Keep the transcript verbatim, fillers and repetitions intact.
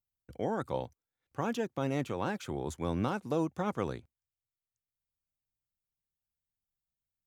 Oracle, Project Financial Actuals will not load properly.